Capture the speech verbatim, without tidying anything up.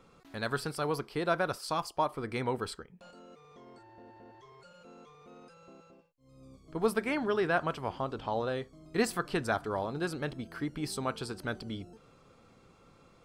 And ever since I was a kid, I've had a soft spot for the game over screen. But was the game really that much of a haunted holiday? It is for kids after all, and it isn't meant to be creepy so much as it's meant to be